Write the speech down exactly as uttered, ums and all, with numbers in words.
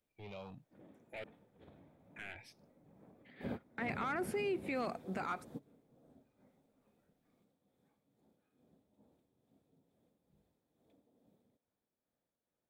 you know, past. I honestly feel the opposite.